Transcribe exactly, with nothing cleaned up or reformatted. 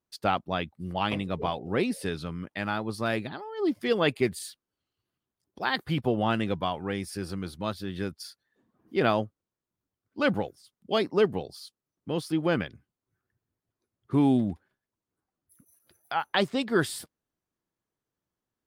stop like whining about racism. And I was like, I don't really feel like it's black people whining about racism as much as it's, you know, liberals, white liberals, mostly women, who I think are